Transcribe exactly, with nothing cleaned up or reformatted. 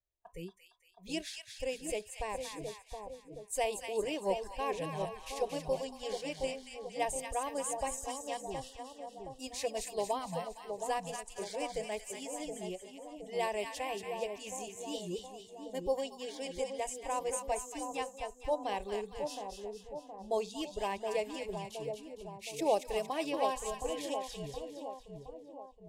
Вірш тридцять перший. Цей уривок каже нам, що ми повинні жити для справи спасіння душ. Іншими словами, замість жити на цій землі для речей, які зізіють, ми повинні жити для справи спасіння померлих душ. Мої браття віруючі, що тримає вас при житті?